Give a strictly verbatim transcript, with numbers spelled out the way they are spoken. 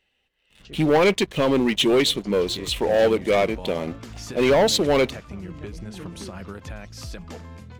He wanted to come and rejoice with Moses for all that God had done, and he also wanted protecting your business from cyber attacks simple.